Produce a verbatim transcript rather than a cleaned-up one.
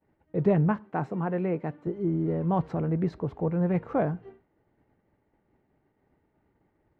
den matta som hade legat i matsalen i Biskopsgården i Växjö.